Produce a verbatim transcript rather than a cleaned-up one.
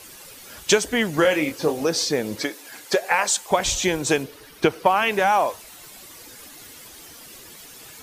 Just be ready to listen, to, to ask questions, and to find out